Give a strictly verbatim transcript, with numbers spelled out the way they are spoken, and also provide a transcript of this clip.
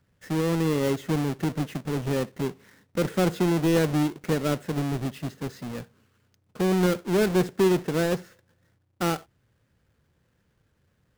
e ai suoi molteplici progetti, per farci un'idea di che razza di musicista sia. Con Where the Spirit Rests ha